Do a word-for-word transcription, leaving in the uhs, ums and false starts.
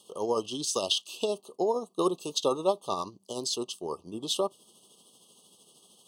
org slash kick or go to Kickstarter dot com and search for New Disruption.